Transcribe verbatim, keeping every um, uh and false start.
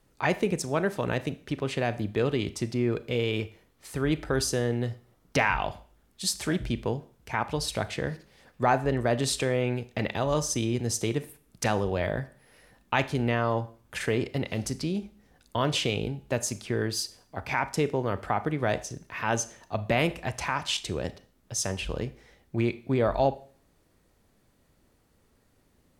I think it's wonderful. And I think people should have the ability to do a three-person DAO, just three people, capital structure, rather than registering an L L C in the state of Delaware. I can now create an entity on chain that secures our cap table and our property rights. It has a bank attached to it, essentially. We we are all